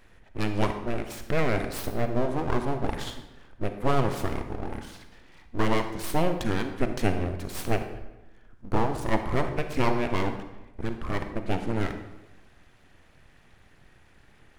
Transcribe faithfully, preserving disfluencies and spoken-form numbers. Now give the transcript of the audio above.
And what we experience the removal of a wish will gratify the wish, but at the same time continue to sleep. Both are partly carried out and partly given up.